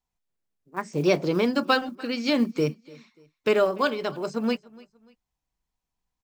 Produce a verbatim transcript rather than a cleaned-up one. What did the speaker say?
Ah, sería tremendo para un creyente. Pero bueno, yo tampoco soy muy...